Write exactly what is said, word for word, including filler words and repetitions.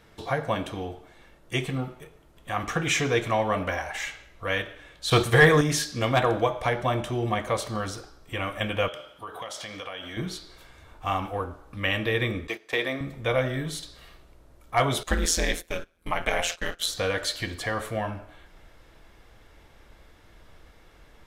pipeline tool, it can, I'm pretty sure they can all run bash, right? So at the very least, no matter what pipeline tool my customers, you know, ended up requesting that I use, um, or mandating, dictating that I used, I was pretty safe that my bash scripts that executed Terraform